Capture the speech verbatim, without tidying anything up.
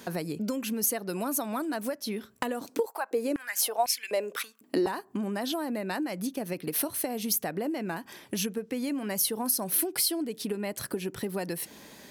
travailler. Donc je me sers de moins en moins de ma voiture. Alors pourquoi payer mon assurance le même prix ? Là, mon agent M M A m'a dit qu'avec les forfaits ajustables M M A, je peux payer mon assurance en fonction des kilomètres que je prévois de faire.